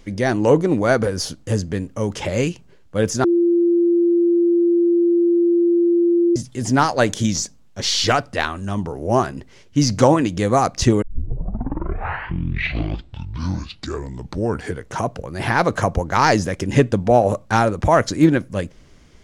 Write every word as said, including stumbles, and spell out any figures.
again, Logan Webb has, has been okay, but it's not it's not like he's a shutdown number one. He's going to give up two. All you have to do is get on the board, hit a couple, and they have a couple guys that can hit the ball out of the park. So even if like